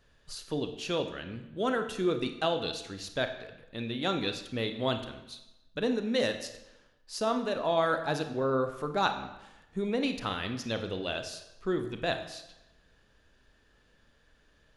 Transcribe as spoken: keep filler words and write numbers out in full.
was full of children, one or two of the eldest respected, and the youngest made wantons. But in the midst, some that are, as it were, forgotten, who many times, nevertheless, prove the best.